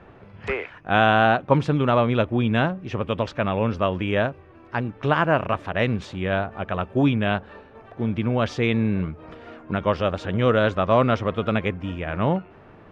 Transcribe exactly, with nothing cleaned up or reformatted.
Sí. Uh, com se'n donava a mi la cuina, i sobretot els canelons del dia, en clara referència a que la cuina continua sent una cosa de senyores, de dones, sobretot en aquest dia, no?